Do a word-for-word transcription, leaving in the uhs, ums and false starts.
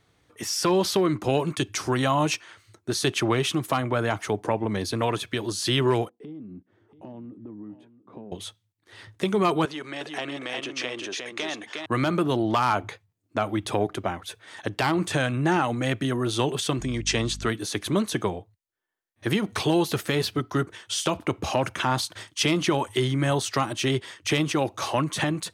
It's so, so important to triage the situation and find where the actual problem is in order to be able to zero in on the root cause. Think about whether you've made any major changes. Again, remember the lag that we talked about. A downturn now may be a result of something you changed three to six months ago. If you've closed a Facebook group, stopped a podcast, changed your email strategy, changed your content,